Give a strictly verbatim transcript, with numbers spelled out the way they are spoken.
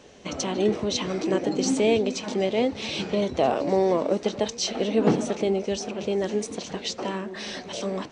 Ачаар энэ хүү шахамд надад ирсэн гэж хэлмээр байна. Тэгээд мөн удирдахч ерөнхий боловсролын нэгдүгээр сургуулийн наран цэцэрлэг багштай болон